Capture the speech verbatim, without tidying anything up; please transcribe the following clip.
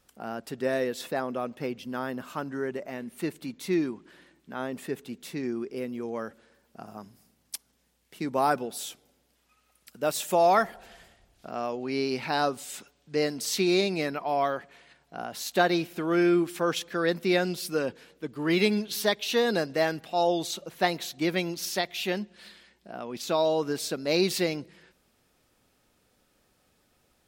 uh, today is found on page nine fifty-two, nine fifty-two in your um, Pew Bibles. Thus far, uh, we have been seeing in our uh, study through First Corinthians the, the greeting section and then Paul's thanksgiving section. Uh, we saw this amazing